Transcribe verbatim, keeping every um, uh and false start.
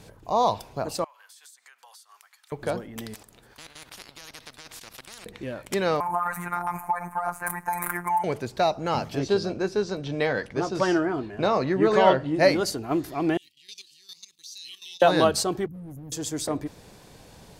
Oh, well. That's all it is. Just a good balsamic. Okay. That's what you need. Yeah. You know, you know, I'm quite impressed. Everything that you're going with is top notch. This isn't this isn't generic. This I'm not is playing around, man. No, you, you really called, are. You, hey, listen, I'm I'm in. You're, the, you're one hundred percent. That much. Some people or some people.